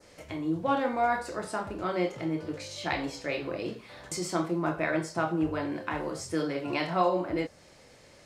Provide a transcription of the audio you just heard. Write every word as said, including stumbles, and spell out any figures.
any watermarks or something on it, and it looks shiny straight away. This is something my parents taught me when I was still living at home, and it